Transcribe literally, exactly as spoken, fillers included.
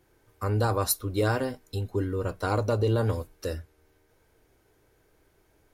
Andava a studiare in quell'ora tarda della notte.